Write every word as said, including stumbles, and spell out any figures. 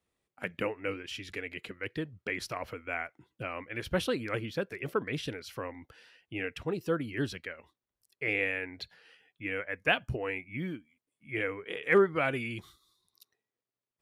I don't know that she's going to get convicted based off of that. Um, and especially, like you said, the information is from, you know, twenty, thirty years ago. And, you know, at that point, you, you know, everybody,